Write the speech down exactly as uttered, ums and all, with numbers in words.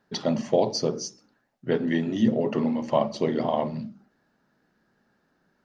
Trend fortsetzt, werden wir nie autonome Fahrzeuge haben.